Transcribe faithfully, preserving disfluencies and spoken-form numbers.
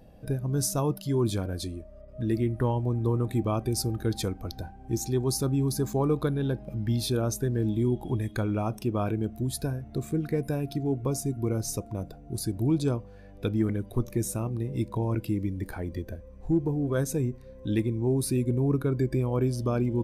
हमें साउथ की ओर जाना चाहिए। लेकिन टॉम उन दोनों की बातें सुनकर चल पड़ता है, इसलिए वो सभी उसे फॉलो करने लगता। बीच रास्ते में ल्यूक उन्हें कल रात के बारे में पूछता है तो फिल कहता है कि वो बस एक बुरा सपना था, उसे भूल जाओ। तभी उन्हें खुद के सामने एक और केबिन दिखाई देता है, हूबहू वैसा ही, लेकिन वो उसे इग्नोर कर देते हैं और इस बारी वो